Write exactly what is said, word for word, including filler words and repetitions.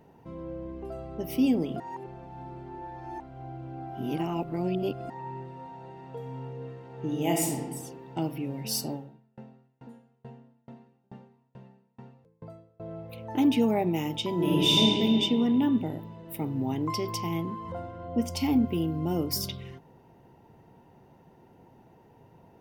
the feeling the essence of your soul. And your imagination brings you a number from one to ten, with ten being most